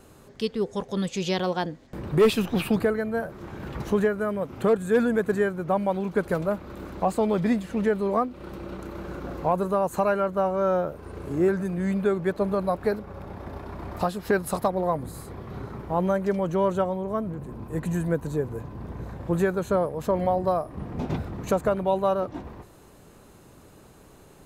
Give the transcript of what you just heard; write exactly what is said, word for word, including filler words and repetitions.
кетүү коркунучу жаралган. беш жүз куб суу келгенде ушул жерде төрт жүз элүү метр жерде дамбаны уруп кеткен да. Основной биринчи ушул жерде турган адырдагы сарайлардагы элдин үйүндөгү бетондорун алып келип ташып ушул жерде сактап алганбыз. Андан кийин могу жогору жагын урган эки жүз метр жерде. Бул жерде ошо ошол маалда участканын балдары